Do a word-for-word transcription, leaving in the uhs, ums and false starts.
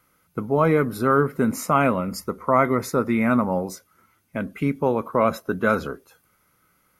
The boy observed in silence the progress of the animals and people across the desert.